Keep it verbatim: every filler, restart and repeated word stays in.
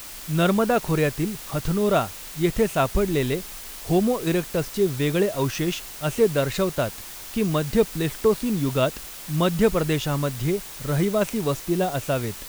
नर्मदा खोऱ्यातील हथनोरा येथे सापडलेले होमो इरेक्टसचे वेगळे अवशेष असे दर्शवतात की मध्य प्लेस्टोसीन युगात मध्य प्रदेशामध्ये रहिवासी वस्तीला असावेत.